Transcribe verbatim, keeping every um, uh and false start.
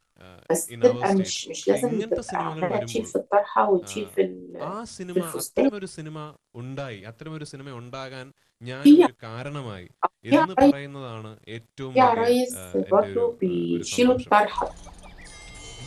آه، بس in our تبقى state. مش مش لازم ഇങ്ങനത്തെ تبقى സിനിമകൾ عمالة تشيل വരുമ്പോൾ في الطرحة وتشيل في ال- ആ في സിനിമ الفستان. അത്തരമൊരു സിനിമ ഉണ്ടായി അത്തരമൊരു സിനിമ ഉണ്ടാകാൻ ഞാൻ في ഒരു കാരണമായി في എന്ന് عرايس പറയുന്നതാണ് ഏറ്റവും في വലിയ عرايس آه، എൻ്റെ برضو ഒരു آه، ഒരു بيشيلوا സന്തോഷം. الطرحة